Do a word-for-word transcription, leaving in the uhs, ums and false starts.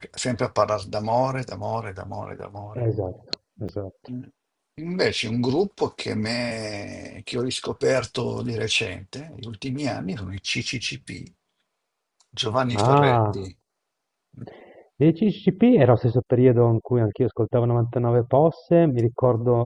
sempre a parlare d'amore, d'amore, d'amore, d'amore. Esatto, esatto. Mm. Invece un gruppo che, me- che ho riscoperto di recente, negli ultimi anni, sono i C C C P, Giovanni Ah, Ferretti. dei C C C P era lo stesso periodo in cui anch'io ascoltavo novantanove Posse, mi ricordo